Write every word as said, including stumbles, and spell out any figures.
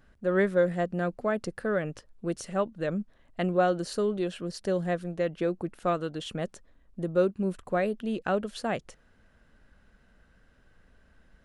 The river had now quite a current, which helped them, and while the soldiers were still having their joke with Father De Smet, the boat moved quietly out of sight.